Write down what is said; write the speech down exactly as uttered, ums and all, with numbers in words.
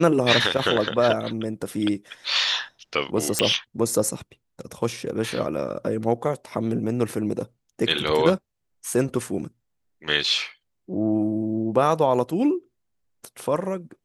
انا اللي هرشح لك بقى يا عم انت في. طب بص يا قول. صاحبي بص يا صاحبي انت هتخش يا باشا على اي موقع تحمل منه الفيلم ده، تكتب اللي هو. كده سنت اوف وومن، ماشي. وبعده على طول تتفرج